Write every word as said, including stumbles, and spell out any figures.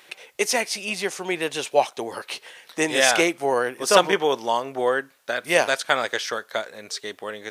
it's actually easier for me to just walk to work than yeah. to skateboard. Well, some people with longboard, that, yeah. that's kind of like a shortcut in skateboarding.